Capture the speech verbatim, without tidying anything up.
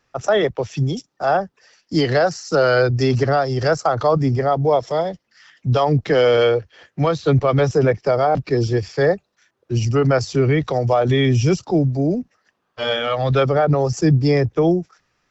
L'affaire n'est pas finie. Hein? Il reste euh, des grands, il reste encore des grands bouts à faire. Donc, euh, moi, c'est une promesse électorale que j'ai faite. Je veux m'assurer qu'on va aller jusqu'au bout. Euh, on devrait annoncer bientôt